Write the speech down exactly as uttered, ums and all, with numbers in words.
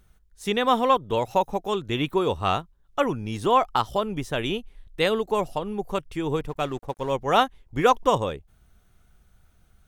Cinema হলত দৰ্শকসকল দেৰিকৈ অহা আৰু নিজৰ আসন বিচাৰি তেওঁলোকৰ সন্মুখত থিয় হৈ থকা লোকসকলৰ পৰা বিৰক্ত হয়।